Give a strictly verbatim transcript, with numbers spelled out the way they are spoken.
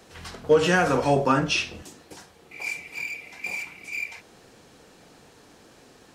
Well, she has a whole bunch.